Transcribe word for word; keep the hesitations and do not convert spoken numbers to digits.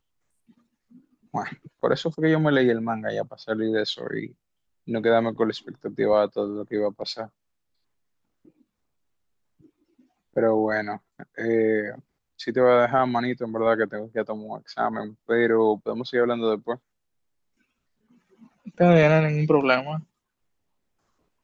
Bueno, por eso fue que yo me leí el manga ya para salir de eso y no quedarme con la expectativa de todo lo que iba a pasar. Pero bueno, eh, sí te voy a dejar, manito, en verdad que tengo que tomar un examen, pero podemos seguir hablando después. Está bien, no hay ningún problema.